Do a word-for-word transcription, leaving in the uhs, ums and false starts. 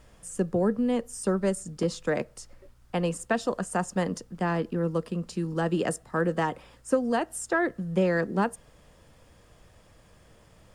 subordinate service district and a special assessment that you're looking to levy as part of that. So let's start there. Let's